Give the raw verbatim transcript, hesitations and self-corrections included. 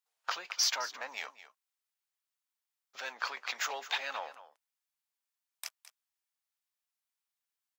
Click Start menu. Then click Control Panel.